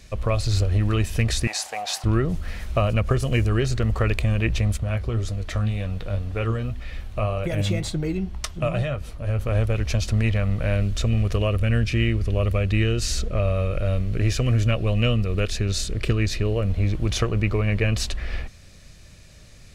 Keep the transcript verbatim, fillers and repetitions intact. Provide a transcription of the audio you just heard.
A process that he really thinks these things through. Uh, now, presently, there is a Democratic candidate, James Mackler, who's an attorney and, and veteran. Uh, you had a chance to meet him? Uh, I have. I have. I have had a chance to meet him, and someone with a lot of energy, with a lot of ideas. Uh, um, but he's someone who's not well known, though. That's his Achilles heel, and he would certainly be going against